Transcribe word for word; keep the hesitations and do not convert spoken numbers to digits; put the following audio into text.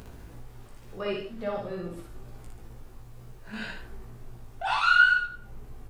Wait, don't move.